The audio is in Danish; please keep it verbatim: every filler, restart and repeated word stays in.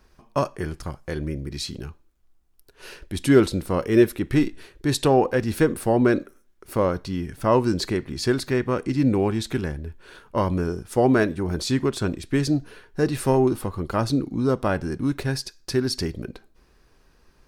og ældre almenmedicinere. Bestyrelsen for N F G P består af de fem formænd for de fagvidenskabelige selskaber i de nordiske lande, og med formand Johan Sigurdsson i spidsen havde de forud for kongressen udarbejdet et udkast til et statement.